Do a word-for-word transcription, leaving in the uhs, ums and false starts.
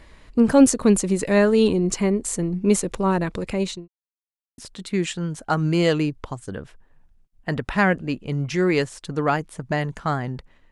in consequence of his early, intense and misapplied application. Institutions are merely positive, and apparently injurious to the rights of mankind,